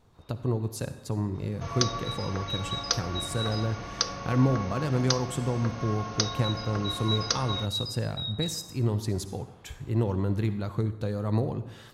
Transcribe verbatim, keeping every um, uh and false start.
på något sätt som är sjuka i form av kanske cancer eller är mobbade. Men vi har också de på, på campen som är allra så att säga bäst inom sin sport. I normen dribbla, skjuta, göra mål.